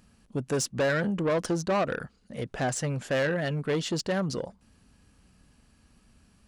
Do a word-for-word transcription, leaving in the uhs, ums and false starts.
With this baron dwelt his daughter, a passing fair and gracious damsel.